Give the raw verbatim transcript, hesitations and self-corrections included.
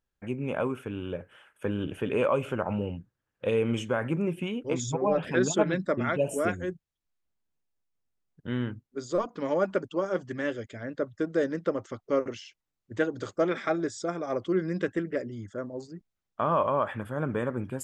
بيعجبني قوي في ال في ال في الاي اي في العموم. آه، مش بيعجبني فيه ان بص، هو هو تحسه خلاها ان بت- انت معاك بتجسم. واحد. امم. بالظبط، ما هو انت بتوقف دماغك، يعني انت بتبدأ ان انت ما تفكرش، بت- بتختار الحل السهل على طول ان انت تلجأ ليه، فاهم قصدي؟ اه اه احنا فعلا بقينا